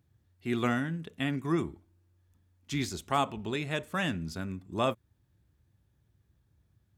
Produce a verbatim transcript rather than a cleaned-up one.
He learned and grew. Jesus probably had friends and loved